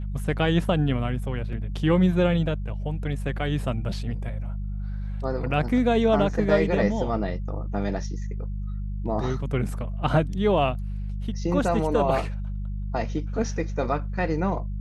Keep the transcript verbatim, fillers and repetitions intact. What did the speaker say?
世界遺産にもなりそうやし、みたいな。清水寺にだって本当に世界遺産だし、みたいな。まあでも落外は落外でも。さん世代ぐらい住まないとダメらしいですけど。まあ、どういうことですか？あ、要は、引っ越してきたばっかり。はい、引っ越してきたばっかりの